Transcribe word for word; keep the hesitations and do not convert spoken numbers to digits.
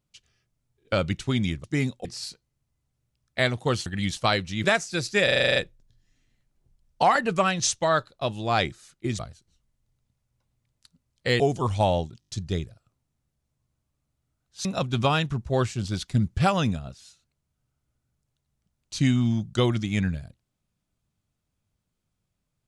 uh, between the being, and of course, we're going to use five G. That's just it. Our divine spark of life is overhauled to data. Something of divine proportions is compelling us to go to the internet.